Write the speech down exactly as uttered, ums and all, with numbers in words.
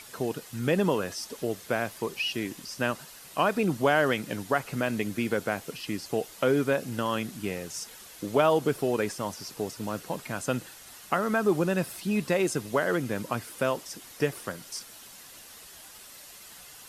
called Minimalist or Barefoot shoes. Now, I've been wearing and recommending Vivo Barefoot shoes for over nine years, well before they started supporting my podcast. And I remember within a few days of wearing them, I felt different.